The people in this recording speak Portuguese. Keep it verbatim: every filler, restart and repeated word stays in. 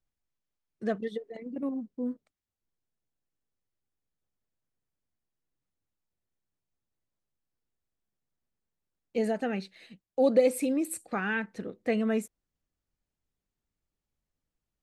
Dá pra jogar em grupo. Exatamente. O The Sims quatro tem uma. his-